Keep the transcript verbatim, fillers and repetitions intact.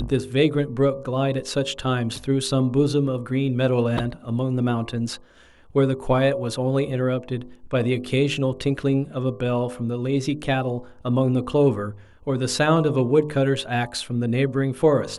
This vagrant brook glide at such times through some bosom of green meadowland among the mountains, where the quiet was only interrupted by the occasional tinkling of a bell from the lazy cattle among the clover, or the sound of a woodcutter's axe from the neighboring forest.